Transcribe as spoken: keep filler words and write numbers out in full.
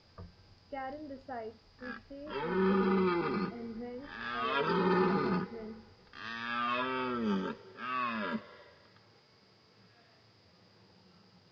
Karen decides to stay in Italy and rents a apartment.